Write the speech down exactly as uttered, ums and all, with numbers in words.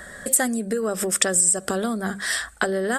Świeca nie była wówczas zapalona, ale